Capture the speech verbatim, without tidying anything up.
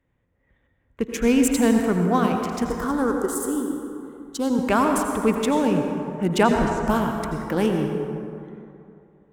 The trees turned from white to the colour of the sea. Jen gasped with joy, her jumper sparked with glee.